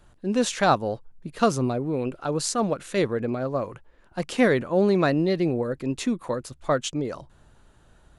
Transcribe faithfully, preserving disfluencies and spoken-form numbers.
In this travel, because of my wound, I was somewhat favored in my load. I carried only my knitting work and two quarts of parched meal.